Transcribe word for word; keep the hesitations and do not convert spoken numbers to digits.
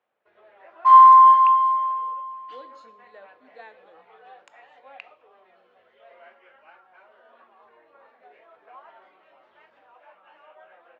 Wo dzim le kudagbe.